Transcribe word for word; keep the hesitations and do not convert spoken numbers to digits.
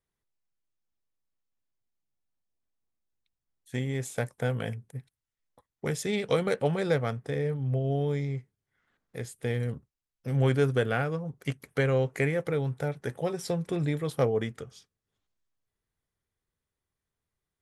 Sí, exactamente. Pues sí, hoy me, hoy me levanté muy, este, muy desvelado, y, pero quería preguntarte, ¿cuáles son tus libros favoritos?